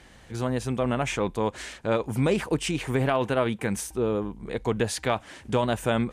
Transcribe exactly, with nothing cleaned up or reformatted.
Takzvaně jsem tam nenašel to. V mých očích vyhrál teda Weeknd jako deska Dawn F M.